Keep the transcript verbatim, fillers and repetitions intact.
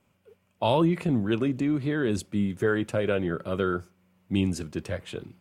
all you can really do here is be very tight on your other means of detection.